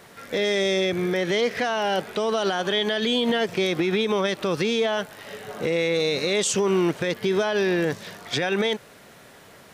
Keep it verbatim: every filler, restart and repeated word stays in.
Eh, me deja toda la adrenalina que vivimos estos días. Eh, es un festival realmente